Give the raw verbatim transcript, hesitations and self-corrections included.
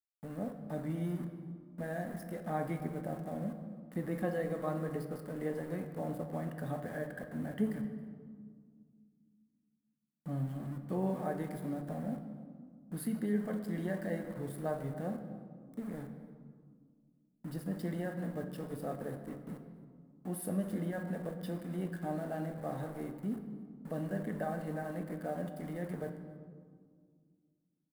अभी मैं इसके आगे की बताता हूँ, फिर देखा जाएगा, बाद में डिस्कस कर लिया जाएगा कौन सा पॉइंट कहाँ पे ऐड करना है, ठीक है। तो आगे की सुनाता हूँ। उसी पेड़ पर चिड़िया का एक घोंसला भी था, ठीक है, जिसमें चिड़िया अपने बच्चों के साथ रहती थी। उस समय चिड़िया अपने बच्चों के लिए खाना लाने बाहर गई थी। बंदर के डाल हिलाने के कारण चिड़िया के बच्चे